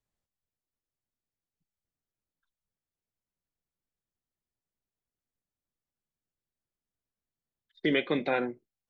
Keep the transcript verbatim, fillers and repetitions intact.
Sí me contaron.